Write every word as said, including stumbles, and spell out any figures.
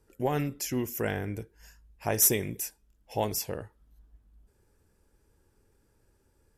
One true friend, Hyacinthe, haunts her.